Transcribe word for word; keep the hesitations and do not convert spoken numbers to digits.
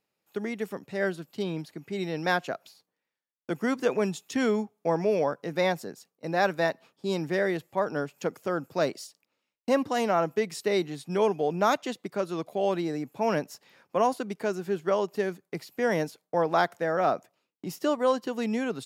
three different pairs of teams competing in matchups. The group that wins two or more advances. In that event, he and various partners took third place. Him playing on a big stage is notable not just because of the quality of the opponents, but also because of his relative experience or lack thereof. He's still relatively new to the